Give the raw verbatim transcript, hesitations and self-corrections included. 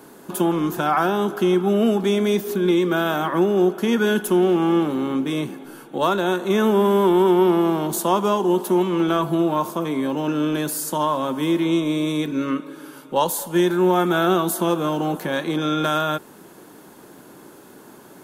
فعاقبوا بمثل ما عوقبتم به ولئن صبرتم لهو خير للصابرين واصبر وما صبرك إلا